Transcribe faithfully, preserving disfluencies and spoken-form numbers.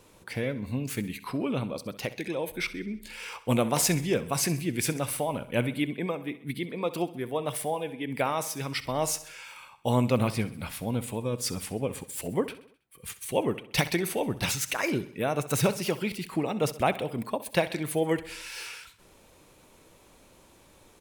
Okay, mhm, finde ich cool. Dann haben wir erstmal Tactical aufgeschrieben. Und dann, was sind wir? Was sind wir? Wir sind nach vorne. Ja, wir geben immer, wir, wir geben immer Druck. Wir wollen nach vorne, wir geben Gas, wir haben Spaß. Und dann hat ihr nach vorne, vorwärts, äh, forward, forward? Forward, Tactical Forward. Das ist geil. Ja, das, das hört sich auch richtig cool an. Das bleibt auch im Kopf. Tactical Forward.